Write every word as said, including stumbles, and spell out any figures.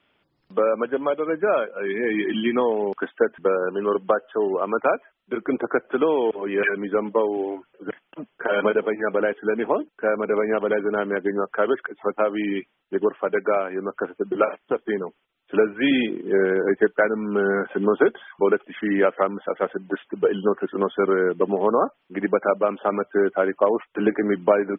በመጀመሪያ ደረጃ ይሄ የኤልኒኖ ክስተት በሚኖርባቸው አመታት ድርቅን ተከትሎ የሚዘንበው ከመደበኛ በላይ ስለሚሆን ከመደበኛ በላይ ዝናብ የሚያገኙ አካባቢዎች ቅጽበታዊ የጎርፍ አደጋ የመከሰት ዕድላቸው ሰፊ ነው። ስለዚህ ኢትዮጵያንም ስንወስድ በሁለት ሺህ አስራ አምስት አስራ ስድስት በኤልኒኖ ተጽዕኖ ስር በመሆኗ እንግዲህ በአምሳ ዓመት ታሪኳ ውስጥ ትልቅ የሚባል